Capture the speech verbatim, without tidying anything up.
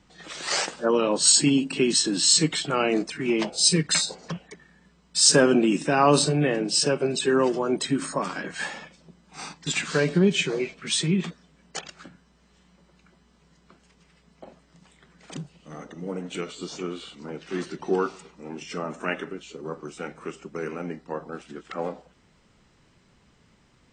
L L C, cases six nine three eight six, seventy thousand, and seven zero one two five. Mister Frankovich, you're ready to proceed. Uh, good morning, Justices. May it please the Court. My name is John Frankovich. I represent Crystal Bay Lending Partners, the appellant.